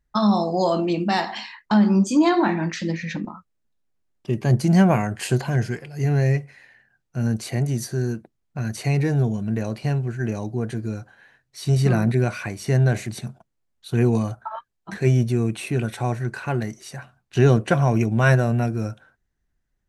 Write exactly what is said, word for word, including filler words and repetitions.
哦，我明白。嗯，你今天晚上吃的是什么？对，但今天晚上吃碳水了，因为，嗯、前几次，呃，前一阵子我们聊天不是聊过这个新西兰嗯，这个海鲜的事情吗？所以我特意就去了超市看了一下，只有正好有卖到那个